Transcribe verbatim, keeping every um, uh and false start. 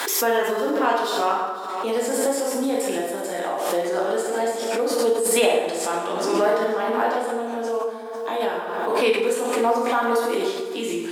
Weil er so sympathisch war. Ja, das ist das, was mir jetzt in letzter Zeit auffällt. So, aber das dreißig plus wird sehr interessant. Und so Leute in meinem Alter sind manchmal so, ah ja, okay, du bist noch genauso planlos wie ich. Easy.